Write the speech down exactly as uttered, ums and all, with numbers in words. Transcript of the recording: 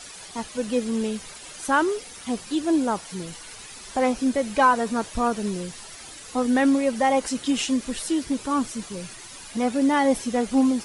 have forgiven me. Some have even loved me. But I think that God has not pardoned me, for the memory of that execution pursues me constantly, and every night I see that woman's